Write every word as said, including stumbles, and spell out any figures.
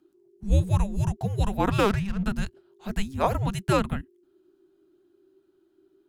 ஒவ்வொரு ஊருக்கும் ஒரு வரலாறு இருந்தது. அதை யார் மதித்தார்கள்?